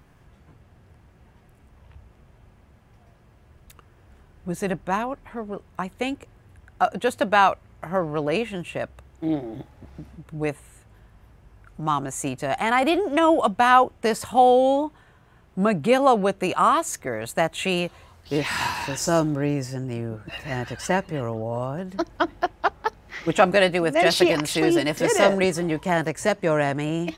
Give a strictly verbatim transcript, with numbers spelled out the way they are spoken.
Was it about her? I think uh, just about her relationship mm. with Mamacita. And I didn't know about this whole Megillah with the Oscars, that she, if yes. for some reason you can't accept your award, which I'm going to do with Jessica and Susan, if for some it. reason you can't accept your Emmy,